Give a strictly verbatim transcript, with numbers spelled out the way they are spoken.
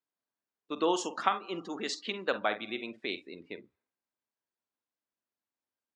to those who come into his kingdom by believing faith in him.